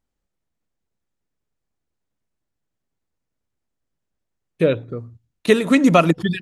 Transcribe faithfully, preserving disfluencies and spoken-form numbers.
Certo. Che, quindi parli più di,